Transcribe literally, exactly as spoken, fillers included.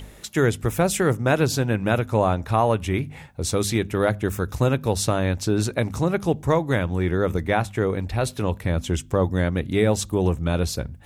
is Professor of Medicine and Medical Oncology, Associate Director for Clinical Sciences, and Clinical Program Leader of the Gastrointestinal Cancers Program at Yale School of Medicine.